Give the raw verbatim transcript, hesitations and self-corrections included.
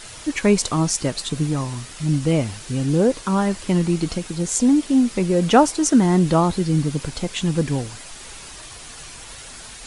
retraced our steps to the yard, and there the alert eye of Kennedy detected a slinking figure just as a man darted into the protection of a doorway.